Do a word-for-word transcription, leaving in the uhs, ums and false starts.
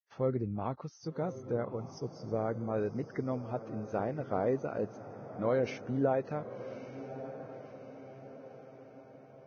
Folge den Markus zu Gast, der uns sozusagen mal mitgenommen hat in seine Reise als neuer Spielleiter.